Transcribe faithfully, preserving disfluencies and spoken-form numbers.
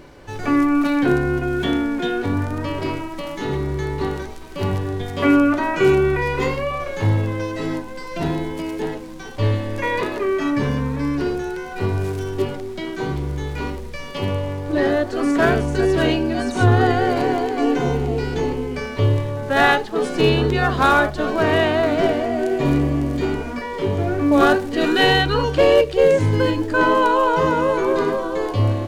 Little sister, swing and sway, that will steal your heart away. What do little Kikis think of